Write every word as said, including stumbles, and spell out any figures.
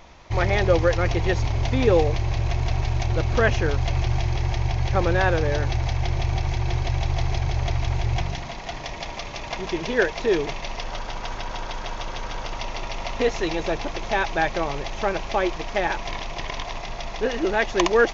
my hand over it and I could just feel the pressure coming out of there. You can hear it too, hissing as I put the cap back on. It's trying to fight the cap. This is actually worse